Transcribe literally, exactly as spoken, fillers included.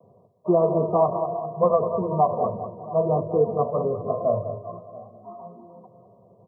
Kiállítás magas színapon legyen szép nap a részletek.